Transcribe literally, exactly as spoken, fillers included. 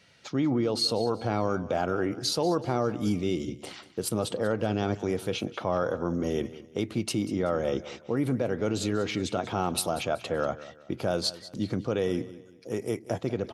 Three-wheel solar-powered battery, solar-powered E V. It's the most aerodynamically efficient car ever made. A P T E R A. Or even better, go to zero shoes dot com slash Aptera, because you can put a, a, a I think a